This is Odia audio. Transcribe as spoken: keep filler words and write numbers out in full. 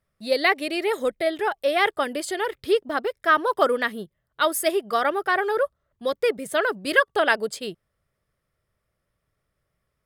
ୟେଲାଗିରିରେ ହୋଟେଲ୍‌ର ଏୟାର୍ କଣ୍ଡିସନର୍ ଠିକ୍ ଭାବେ କାମ କରୁନାହିଁ, ଆଉ ସେହି ଗରମ କାରଣରୁ ମୋତେ ଭୀଷଣ ବିରକ୍ତ ଲାଗୁଛି।